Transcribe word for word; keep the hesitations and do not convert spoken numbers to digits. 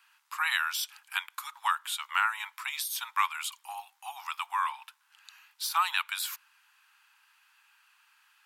prayers, and good works of Marian priests and brothers all over the world. Sign up is free.